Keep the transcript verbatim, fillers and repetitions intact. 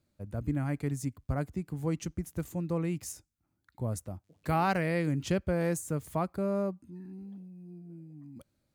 Dar bine, hai că zic, practic voi ciupiți de fundul X cu asta, care începe să facă